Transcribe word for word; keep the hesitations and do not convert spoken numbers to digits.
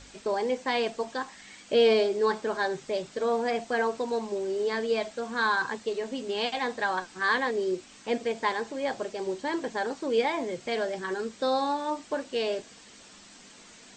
todo en esa época, eh, nuestros ancestros eh, fueron como muy abiertos a, a que ellos vinieran, trabajaran y empezaran su vida, porque muchos empezaron su vida desde cero, dejaron todo porque